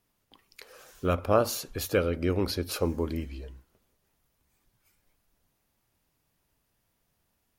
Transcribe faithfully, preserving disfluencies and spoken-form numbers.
La Paz ist der Regierungssitz von Bolivien.